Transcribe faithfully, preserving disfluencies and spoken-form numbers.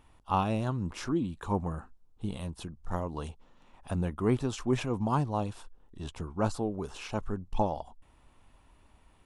"I am Tree Comber," he answered proudly, "and the greatest wish of my life is to wrestle with Shepherd Paul."